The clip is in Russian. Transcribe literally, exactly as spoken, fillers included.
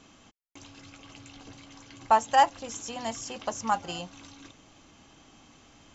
поставь кристина си посмотри